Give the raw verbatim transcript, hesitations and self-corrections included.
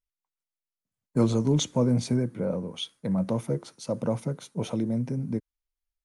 Els adults poden ser depredadors, hematòfags, sapròfags o s'alimenten de crustacis.